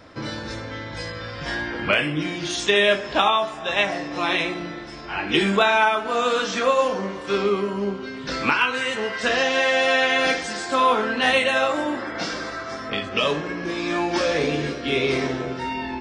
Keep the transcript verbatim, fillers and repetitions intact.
When you stepped off that plane, I knew I was your fool. My little Texas tornado is blowing me away again.